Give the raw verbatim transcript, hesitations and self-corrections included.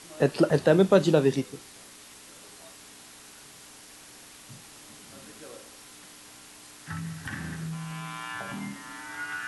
Elle te l'a- elle t'a même pas dit la vérité.